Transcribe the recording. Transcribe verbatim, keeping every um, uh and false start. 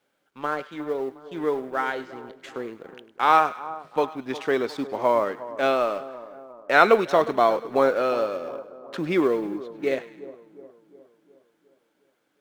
My Hero Hero Rising trailer. I fucked with this trailer super hard. Uh, and I know we talked about one, uh, two heroes. Yeah.